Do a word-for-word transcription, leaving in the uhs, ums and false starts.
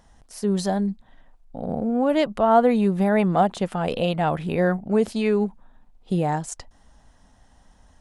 Susan, would it bother you very much if I ate out here with you?" he asked.